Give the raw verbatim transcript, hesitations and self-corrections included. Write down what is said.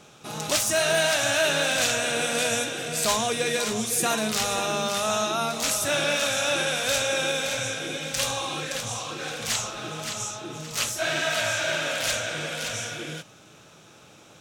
حسین سایه رو سر من،